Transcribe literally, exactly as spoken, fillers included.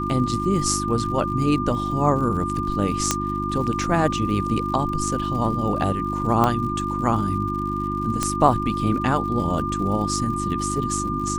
And this was what made the horror of the place, till the tragedy of the opposite hollow added crime to crime, and the spot became outlawed to all sensitive citizens.